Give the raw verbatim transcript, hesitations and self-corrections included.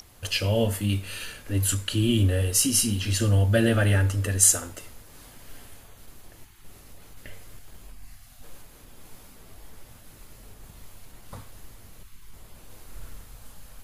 carciofi, le zucchine, sì sì, ci sono belle varianti interessanti.